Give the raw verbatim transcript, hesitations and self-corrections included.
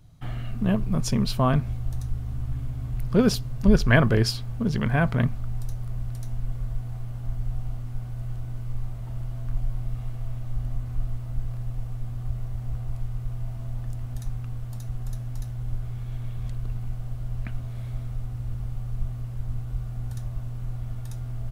Yep, that seems fine. Look at this, look at this mana base. What is even happening?